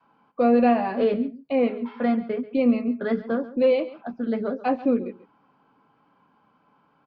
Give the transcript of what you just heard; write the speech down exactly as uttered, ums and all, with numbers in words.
cuadrada en el frente tienen restos de azulejos azules.